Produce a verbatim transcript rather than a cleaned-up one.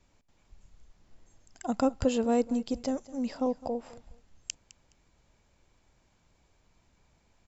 а как поживает никита михалков